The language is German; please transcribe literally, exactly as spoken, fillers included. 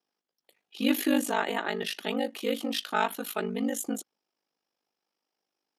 Hierfür sah er eine strenge Kirchenstrafe von mindestens